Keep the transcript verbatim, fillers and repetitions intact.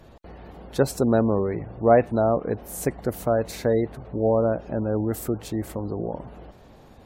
Just a memory. Right now it's signified shade, water and a refugee from the war.